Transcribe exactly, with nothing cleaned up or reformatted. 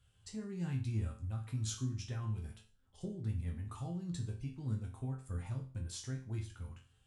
Terry's idea of knocking Scrooge down with it, holding him and calling to the people in the court for help and a straight waistcoat,